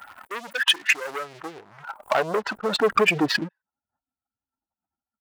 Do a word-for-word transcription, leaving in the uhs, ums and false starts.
All the better if you are well born. I'm not a person of prejudices.